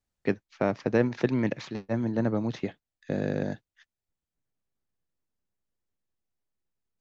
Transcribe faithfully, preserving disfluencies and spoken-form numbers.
كده. ف- فده فيلم من الافلام اللي انا بموت فيها. آه،